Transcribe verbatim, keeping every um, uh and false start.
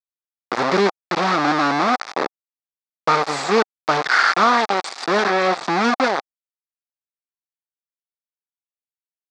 Вдруг прямо на нас ползет большая серая змея.